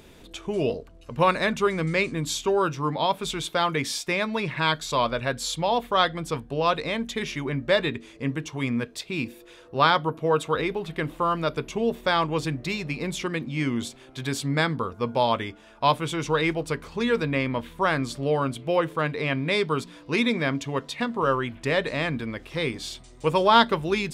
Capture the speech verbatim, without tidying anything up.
Tool. Upon entering the maintenance storage room, officers found a Stanley hacksaw that had small fragments of blood and tissue embedded in between the teeth. Lab reports were able to confirm that the tool found was indeed the instrument used to dismember the body. Officers were able to clear the name of friends, Lauren's boyfriend, and neighbors, leading them to a temporary dead end in the case. With a lack of leads